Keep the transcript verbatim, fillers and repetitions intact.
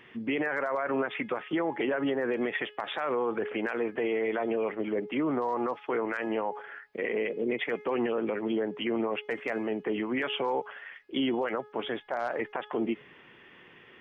viene a agravar una situación que ya viene de meses pasados, de finales del año dos mil veintiuno. No fue un año, eh, en ese otoño del dos mil veintiuno, especialmente lluvioso, y bueno, pues esta, estas condiciones